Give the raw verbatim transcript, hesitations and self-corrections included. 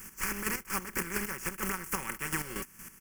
ฉันไม่ได้ทำให้เป็นเรื่องใหญ่ฉันกำลังสอนแกอยู่